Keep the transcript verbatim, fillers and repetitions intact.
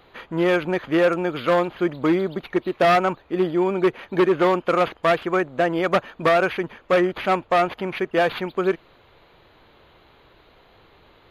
Нежных верных жен судьбы быть капитаном или юнгой, горизонт распахивает до неба, барышень поить шампанским шипящим пузырьком.